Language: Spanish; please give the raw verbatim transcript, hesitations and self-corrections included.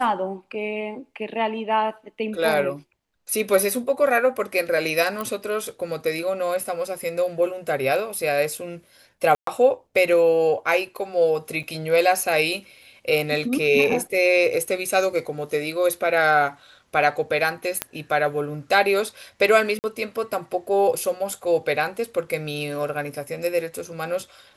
pasado? ¿Qué, qué realidad te impone? Claro. Sí, pues es un poco raro porque en realidad nosotros, como te digo, no estamos haciendo un voluntariado, o sea, es un trabajo, pero hay como triquiñuelas ahí en el Ujú. que este, este visado, que como te digo es para, para cooperantes y para voluntarios, pero al mismo tiempo tampoco somos cooperantes porque mi organización de derechos humanos